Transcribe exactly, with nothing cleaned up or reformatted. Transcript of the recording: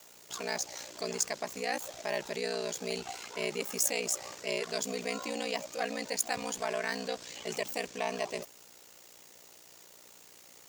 personas con discapacidad para el periodo dos mil dieciséis dos mil veintiuno y actualmente estamos valorando el tercer plan de atención